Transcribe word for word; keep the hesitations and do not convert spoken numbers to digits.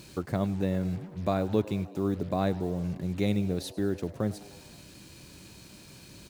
overcome them by looking through the Bible and, and gaining those spiritual principles.